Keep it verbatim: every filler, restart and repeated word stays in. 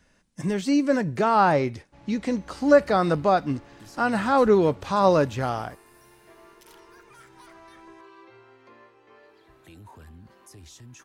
And there's even a guide. You can click on the button on how to apologize.